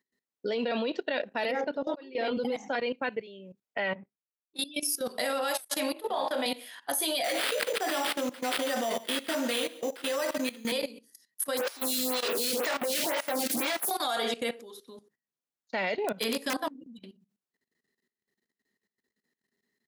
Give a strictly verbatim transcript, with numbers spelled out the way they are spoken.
Lembra muito, pra... parece que eu tô folheando uma história em quadrinho. É. Isso, eu achei muito bom também. Assim, ele tem que fazer um filme que não seja bom. E também, o que eu admiro nele foi que ele também apareceu na trilha sonora de Crepúsculo. Sério? Ele canta muito bem.